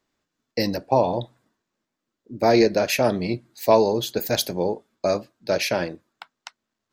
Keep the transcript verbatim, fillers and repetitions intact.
In Nepal, Vijayadashami follows the festival of Dashain.